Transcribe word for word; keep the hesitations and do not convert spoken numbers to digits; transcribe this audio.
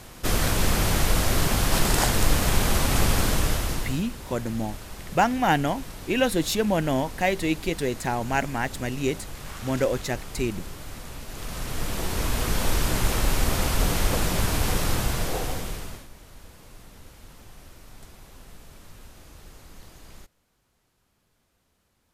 Pi kod mo. Bang' mano, iloso chiemono kaeto iketo e tawo mar mach maliet mondo ochak tedo.